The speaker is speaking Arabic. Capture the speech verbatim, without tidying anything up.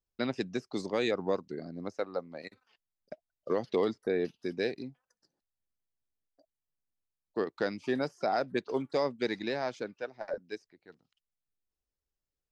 انا في الديسكو صغير برضو، يعني مثلا لما ايه رحت قلت ابتدائي، ك- كان في ناس ساعات بتقوم تقف برجليها عشان تلحق الديسك كده.